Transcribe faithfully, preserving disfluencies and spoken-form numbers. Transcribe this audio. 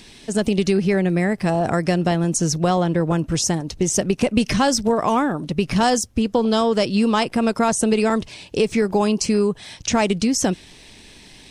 It has nothing to do here in America. Our gun violence is well under one percent because we're armed, because people know that you might come across somebody armed if you're going to try to do something.